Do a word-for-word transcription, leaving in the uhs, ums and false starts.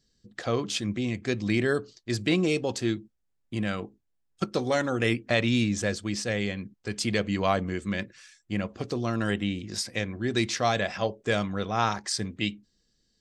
coach and being a good leader is being able to, you know, put the learner at, at ease, as we say in the T W I movement, you know, put the learner at ease and really try to help them relax and be